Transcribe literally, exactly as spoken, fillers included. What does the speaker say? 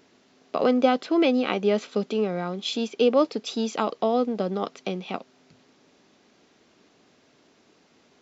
But when there are too many ideas floating around, she is able to tease out all the knots and help.